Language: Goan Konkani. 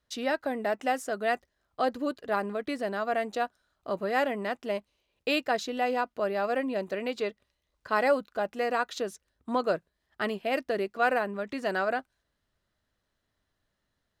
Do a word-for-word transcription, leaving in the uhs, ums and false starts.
शिया खंडांतल्या सगळ्यांत अदभूत रानवटी जनावरांच्या अभयारण्यांतलें एक आशिल्ल्या ह्या पर्यावरण यंत्रणेचेर खाऱ्या उदकांतले राक्षस मगर आनी हेर तरेकवार रानवटी जनावरां